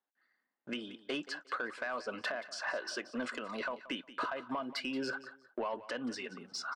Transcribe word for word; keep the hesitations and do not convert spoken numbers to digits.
The eight per thousand tax has significantly helped the Piedmontese Waldensians.